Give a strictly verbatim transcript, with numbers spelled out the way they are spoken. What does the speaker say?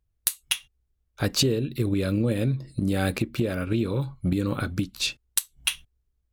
acel i wi angwen nyar ki pyera aryo bino abic.